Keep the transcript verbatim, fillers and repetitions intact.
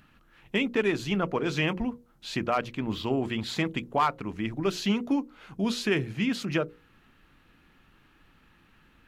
Em Teresina, por exemplo, cidade que nos ouve em cento e quatro vírgula cinco, o serviço de